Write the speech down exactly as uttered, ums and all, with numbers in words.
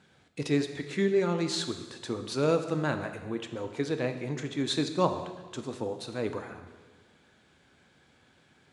It is peculiarly sweet to observe the manner in which Melchizedek introduces God to the thoughts of Abraham.